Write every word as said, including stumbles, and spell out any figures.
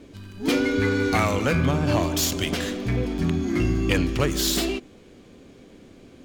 I'll let my heart speak in place